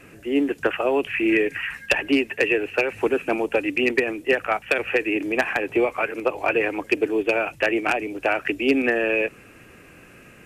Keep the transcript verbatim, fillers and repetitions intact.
للتفاوض في تحديد أجل الصرف، ولسنا مطالبين بأن يقع صرف هذه المنح التي وقع الإمضاء عليها من قبل وزراء تعليم عالي متعاقبين.